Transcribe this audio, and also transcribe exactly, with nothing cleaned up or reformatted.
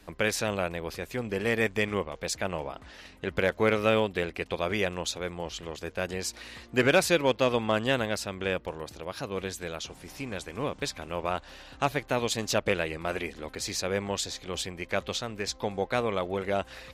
empresa en la negociación del E R E de Nueva Pescanova. El preacuerdo, del que todavía no sabemos los detalles, deberá ser votado mañana en asamblea por los trabajadores de las oficinas de Nueva Pescanova afectados en Chapela y en Madrid. Lo que sí sabemos es que los sindicatos han desconvocado la huelga